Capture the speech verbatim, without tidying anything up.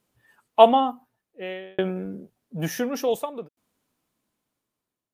Ama e, düşürmüş olsam da